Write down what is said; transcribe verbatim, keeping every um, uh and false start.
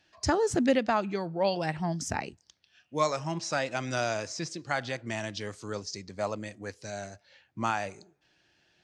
Tell us a bit about your role at HomeSite. Well, at HomeSite, I'm the assistant project manager for real estate development with uh, my